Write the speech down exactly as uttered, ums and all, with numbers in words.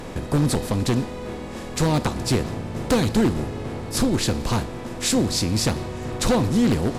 工作方针：抓党建、带队伍、促审判、树形象、创一流、